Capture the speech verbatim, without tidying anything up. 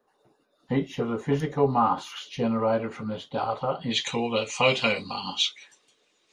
Each of the physical masks generated from this data is called a photomask.